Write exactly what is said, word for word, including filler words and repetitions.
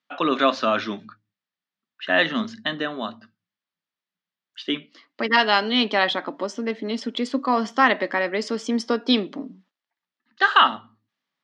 acolo vreau să ajung. Și ai ajuns. And then what? Știi? Păi da, dar nu e chiar așa, că poți să definești succesul ca o stare pe care vrei să o simți tot timpul. Da,